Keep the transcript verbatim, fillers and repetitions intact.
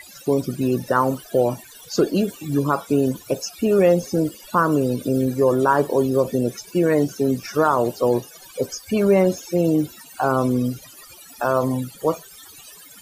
going to be a downpour. So if you have been experiencing famine in your life, or you have been experiencing drought, or experiencing um um what